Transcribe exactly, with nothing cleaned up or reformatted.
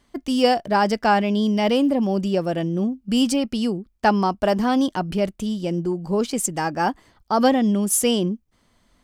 ಭಾರತೀಯ ರಾಜಕಾರಣಿ ನರೇಂದ್ರ ಮೋದಿಯವರನ್ನು ಬಿಜೆಪಿಯು ತಮ್ಮ ಪ್ರಧಾನಿ ಅಭ್ಯರ್ಥಿ ಎಂದು ಘೋಷಿಸಿದಾಗ ಅವರನ್ನು ಸೇನ್